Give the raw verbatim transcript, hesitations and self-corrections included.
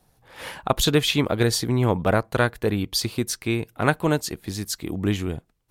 A především agresivního bratra, který psychicky a nakonec i fyzicky ubližuje.